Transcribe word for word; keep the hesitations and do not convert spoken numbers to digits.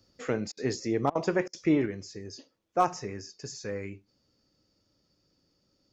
The difference is the amount of experiences, that is to say